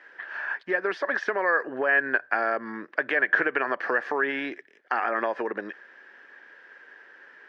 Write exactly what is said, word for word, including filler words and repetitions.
Yeah, there's something similar when, um, again, it could have been on the periphery. I don't know if it would have been